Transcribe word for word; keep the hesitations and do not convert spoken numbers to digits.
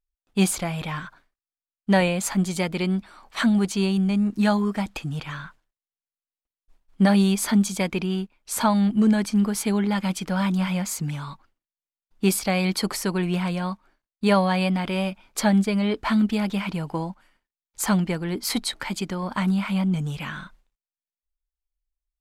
이스라엘아, 너의 선지자들은 황무지에 있는 여우 같으니라. 너희 선지자들이 성 무너진 곳에 올라가지도 아니하였으며 이스라엘 족속을 위하여 여호와의 날에 전쟁을 방비하게 하려고 성벽을 수축하지도 아니하였느니라.